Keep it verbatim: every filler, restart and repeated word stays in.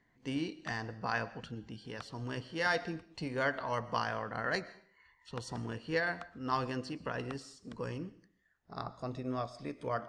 T and buy opportunity here. Somewhere here I think triggered our buy order, right? So somewhere here now you can see price is going uh, continuously toward